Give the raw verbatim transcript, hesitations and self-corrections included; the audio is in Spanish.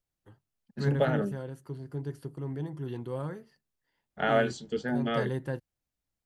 Es Me un pájaro. referirse a varias cosas del contexto colombiano, incluyendo aves. Ah, vale, Y entonces es un canta ave. aleta.